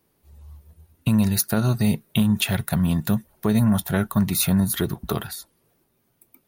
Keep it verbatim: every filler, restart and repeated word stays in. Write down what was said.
En el estado de encharcamiento pueden mostrar condiciones reductoras.